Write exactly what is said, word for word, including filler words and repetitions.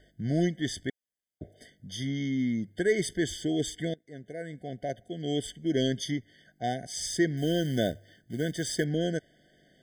muito especial de três pessoas que entraram em contato conosco durante a semana. Durante a semana